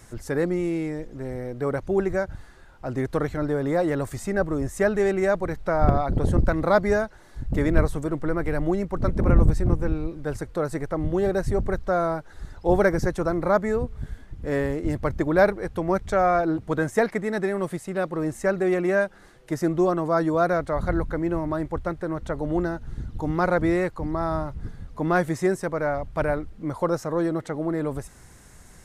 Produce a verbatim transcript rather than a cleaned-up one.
al Ceremi de, de Obras Públicas, al director regional de Vialidad y a la oficina provincial de Vialidad por esta actuación tan rápida que viene a resolver un problema que era muy importante para los vecinos del, del sector. Así que estamos muy agradecidos por esta obra que se ha hecho tan rápido eh, y en particular esto muestra el potencial que tiene tener una oficina provincial de Vialidad que sin duda nos va a ayudar a trabajar los caminos más importantes de nuestra comuna con más rapidez, con más, con más eficiencia para, para el mejor desarrollo de nuestra comuna y de los vecinos.